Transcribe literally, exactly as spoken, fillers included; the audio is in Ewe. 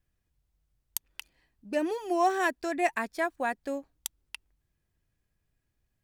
Gbemumuwo hã to ɖe atsiaƒua to.